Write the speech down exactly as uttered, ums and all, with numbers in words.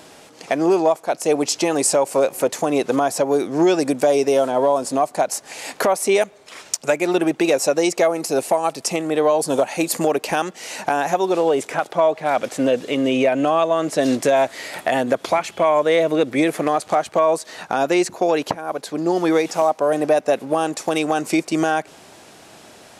And the little offcuts there, which generally sell for, for twenty at the most. So we're really good value there on our roll-ins and offcuts. Across here, they get a little bit bigger, so these go into the five to ten metre rolls, and they've got heaps more to come. Uh, have a look at all these cut pile carpets in the in the uh, nylons and uh, and the plush pile there. Have a look at beautiful, nice plush piles. Uh, these quality carpets would normally retail up around about that one twenty, one fifty mark.